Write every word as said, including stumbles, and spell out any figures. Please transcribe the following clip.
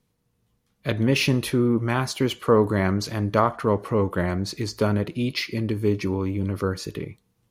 Admission to master's programs and doctoral programs is done at each individual university.